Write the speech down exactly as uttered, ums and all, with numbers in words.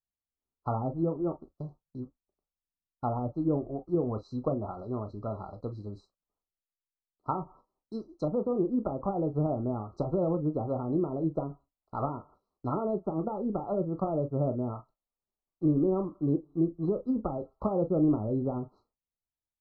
好了，还是用用，哎、欸，嗯，好了，还是用我用我习惯的好了，用我习惯好了，对不起，对不起。好，一假设说你一百块的时候有没有？假设我只是假设哈，你买了一张，好不好？然后呢，涨到一百二十块的时候有没有？你没有，你你你说一百块的时候你买了一张，